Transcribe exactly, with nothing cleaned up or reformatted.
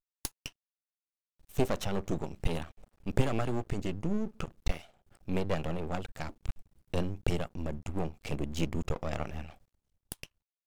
FIFA chano tugo mpira. Mpira mariwo pinje duto te midendo ni World Cup en mpira maduong' kendo ji duto ohero neno.